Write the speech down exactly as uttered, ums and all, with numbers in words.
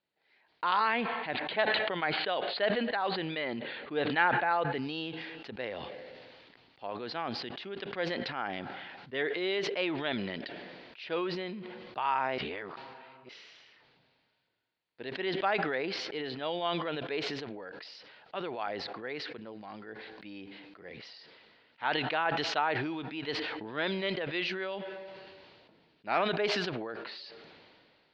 I have kept for myself seven thousand men who have not bowed the knee to Baal. Paul goes on, so too at the present time, there is a remnant chosen by grace. But if it is by grace, it is no longer on the basis of works. Otherwise, grace would no longer be grace. How did God decide who would be this remnant of Israel? Not on the basis of works.